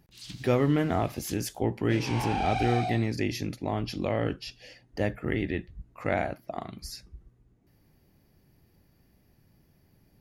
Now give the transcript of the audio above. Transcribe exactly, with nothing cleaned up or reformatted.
Government offices, corporations, and other organizations launch large decorated krathongs.